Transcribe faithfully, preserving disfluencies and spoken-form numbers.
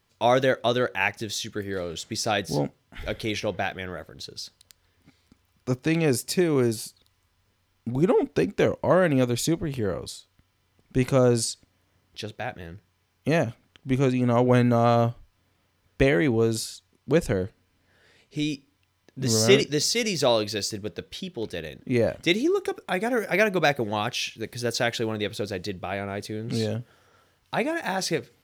are there other active superheroes besides well, occasional Batman references? The thing is, too, is we don't think there are any other superheroes because just Batman. Yeah, because you know when uh, Barry was with her, he the Remember? city the cities all existed, but the people didn't. Yeah. Did he look up? I gotta I gotta go back and watch because that's actually one of the episodes I did buy on iTunes. Yeah. I gotta ask if